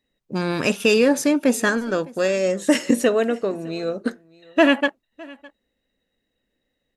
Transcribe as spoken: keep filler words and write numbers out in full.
Mm, es que yo estoy empezando, pues, sé bueno conmigo.